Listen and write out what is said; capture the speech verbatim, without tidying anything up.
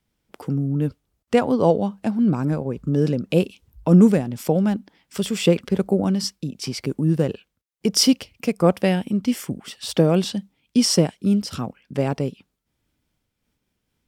Kommune. Derudover er hun mangeårigt medlem af og nuværende formand for Socialpædagogernes etiske udvalg. Etik kan godt være en diffus størrelse, især i en travl hverdag.